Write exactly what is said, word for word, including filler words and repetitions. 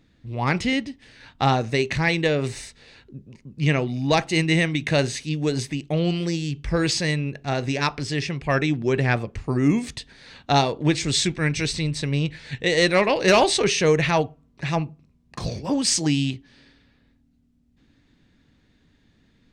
wanted. Uh, they kind of, you know, lucked into him because he was the only person uh, the opposition party would have approved, uh, which was super interesting to me. It, it, it also showed how how closely